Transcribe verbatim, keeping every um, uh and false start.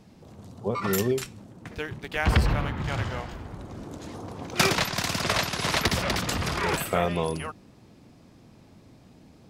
What, really? There, the gas is coming, we gotta go. Come on.